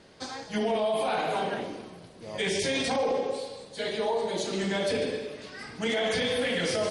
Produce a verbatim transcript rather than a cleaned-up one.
You want all five, don't you? It's ten toes. Check yours, make sure you got ten. We got ten fingers.